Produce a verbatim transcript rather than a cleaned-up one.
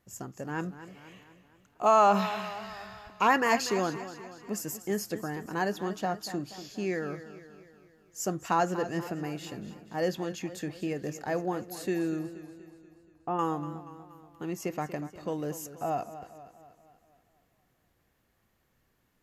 something. I'm, uh, I'm actually on, what's this, Instagram, and I just want y'all to hear some positive information. I just want you to hear this. I want to, um, let me see if I can pull this up.